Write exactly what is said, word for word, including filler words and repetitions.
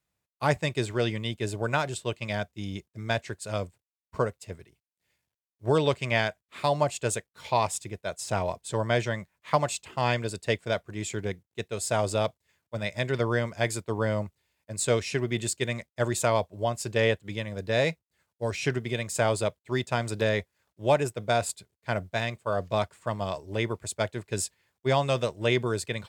I think is really unique is we're not just looking at the, the metrics of productivity. We're looking at how much does it cost to get that sow up. So we're measuring how much time does it take for that producer to get those sows up when they enter the room, exit the room. And so should we be just getting every sow up once a day at the beginning of the day? Or should we be getting sows up three times a day? What is the best kind of bang for our buck from a labor perspective? Because we all know that labor is getting